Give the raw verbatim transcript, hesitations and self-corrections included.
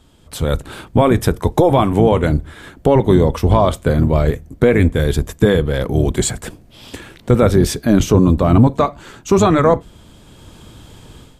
Valitsetko kovan vuoden polkujuoksuhaasteen vai perinteiset T V-uutiset? Tätä siis ensi sunnuntaina, mutta Susanne Ropp